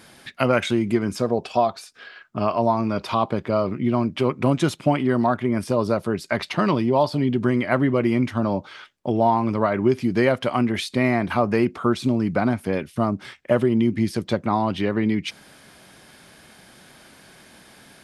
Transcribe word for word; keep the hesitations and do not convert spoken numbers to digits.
I've actually given several talks uh, along the topic of you don't don't just point your marketing and sales efforts externally. You also need to bring everybody internal along the ride with you. They have to understand how they personally benefit from every new piece of technology, every new